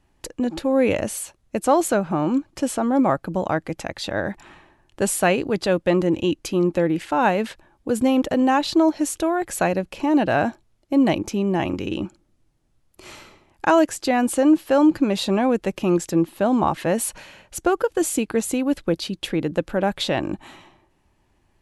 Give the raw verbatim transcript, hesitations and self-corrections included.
notorious. It's also home to some remarkable architecture. The site, which opened in eighteen thirty-five, was named a National Historic Site of Canada in nineteen ninety. Alex Jansen, film commissioner with the Kingston Film Office, spoke of the secrecy with which he treated the production.